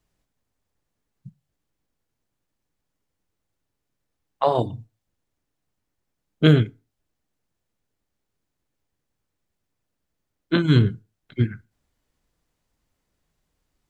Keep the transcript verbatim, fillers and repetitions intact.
哦，嗯嗯嗯